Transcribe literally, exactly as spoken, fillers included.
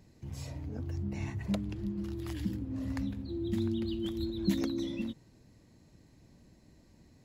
Look at that. Look at